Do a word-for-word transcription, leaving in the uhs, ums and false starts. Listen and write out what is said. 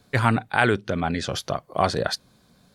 ihan älyttömän isosta asiasta.